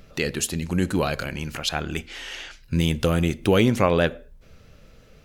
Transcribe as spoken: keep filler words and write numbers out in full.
tietysti niin kuin nykyaikainen infrasälli, niin, toi, niin tuo infralle